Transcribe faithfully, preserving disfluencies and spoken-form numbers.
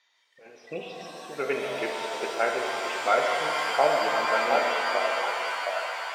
Wenn es nichts zu gewinnen gibt, beteiligt sich meistens kaum jemand an Leidenschaft.